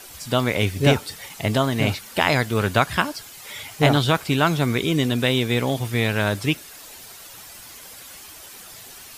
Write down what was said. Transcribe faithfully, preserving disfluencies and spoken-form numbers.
dan weer even dipt. Ja. En dan ineens ja. keihard door het dak gaat. En ja. dan zakt hij langzaam weer in en dan ben je weer ongeveer uh, drie